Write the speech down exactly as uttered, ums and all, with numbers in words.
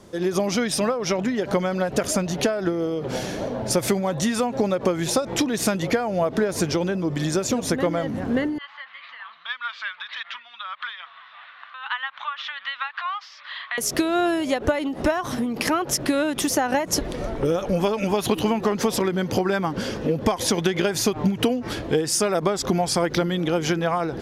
Les enjeux, ils sont là. Aujourd'hui, il y a quand même l'intersyndicale. Euh, ça fait au moins dix ans qu'on n'a pas vu ça. Tous les syndicats ont appelé à cette journée de mobilisation. Donc c'est même quand même... La, même la C F D T. Hein. Même la C F D T, tout le monde a appelé. Hein. Euh, à l'approche des vacances, est-ce qu'il n'y a pas une peur, une crainte que tout s'arrête ? euh, on, va, on va se retrouver encore une fois sur les mêmes problèmes. Hein. On part sur des grèves saute-mouton et ça, la base commence à réclamer une grève générale.